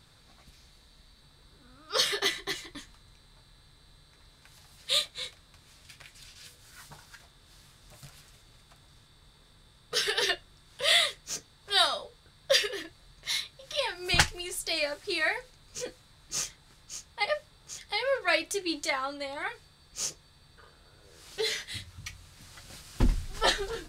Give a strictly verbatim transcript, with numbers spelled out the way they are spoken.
No. You can't make me stay up here. I have, I have a right to be down there.